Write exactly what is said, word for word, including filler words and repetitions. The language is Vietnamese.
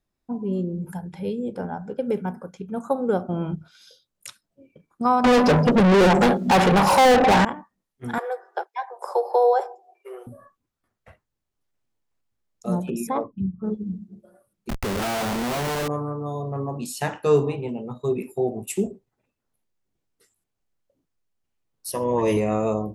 Không vì mình cảm thấy như kiểu là với cái bề mặt của thịt nó không được ngon, kiểu cái mình luộc ấy, tại vì nó khô quá, ừ. ăn nó cảm giác khô khô ấy, ừ. Nó ờ, bị sát nhiều hơn. Kiểu là nó, nó, nó, nó, nó bị sát cơm ấy nên là nó hơi bị khô một chút. Xong rồi uh,